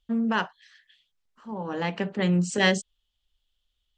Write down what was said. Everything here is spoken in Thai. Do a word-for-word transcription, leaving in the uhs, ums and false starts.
แบบโห like a princess